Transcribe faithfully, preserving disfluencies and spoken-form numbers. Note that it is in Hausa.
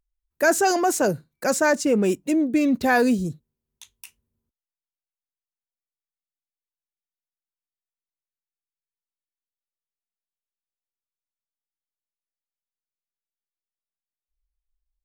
Ƙasar Masar ƙasa ce mai ɗimbin tarihi.